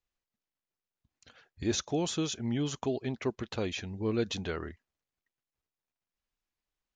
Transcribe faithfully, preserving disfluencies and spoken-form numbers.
His courses in musical interpretation were legendary.